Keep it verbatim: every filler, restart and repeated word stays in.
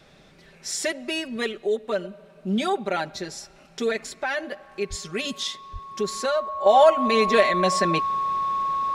SIDBI will open new branches to expand its reach to serve all major M S M E